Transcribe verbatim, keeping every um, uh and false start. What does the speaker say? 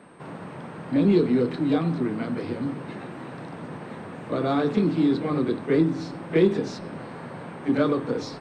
Many of you are too young to remember him, but I think he is one of the greatest, greatest developers